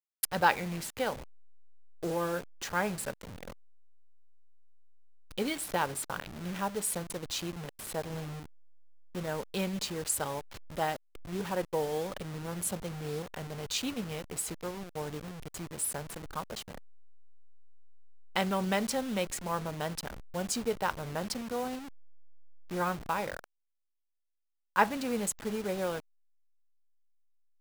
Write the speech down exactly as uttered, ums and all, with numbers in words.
about your new skill or trying something new. It is satisfying. You have this sense of achievement settling, you know, into yourself, that you had a goal and you learned something new, and then achieving it is super rewarding and gives you this sense of accomplishment. And momentum makes more momentum. Once you get that momentum going, you're on fire. I've been doing this pretty regular,